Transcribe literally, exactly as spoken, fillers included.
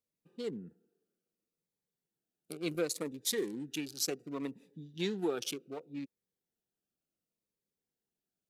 him. In verse twenty-two, Jesus said to the woman, you worship what you